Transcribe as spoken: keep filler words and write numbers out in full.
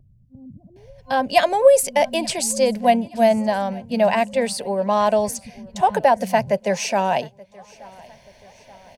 Um, yeah, I'm always uh, interested when when um, you know actors or models talk about the fact that they're shy.